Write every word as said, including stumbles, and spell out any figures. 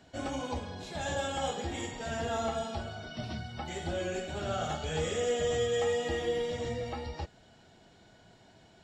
शराब की तरह किधर खड़ा गए।